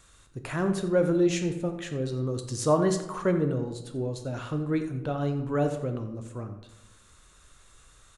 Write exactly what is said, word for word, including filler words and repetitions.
The counter-revolutionary functionaries are the most dishonest criminals towards their hungry and dying brethren on the front.